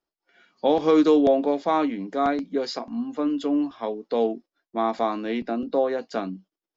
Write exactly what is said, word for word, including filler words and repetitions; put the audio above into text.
我去到旺角花園街約十五分鐘後到，麻煩你等多一陣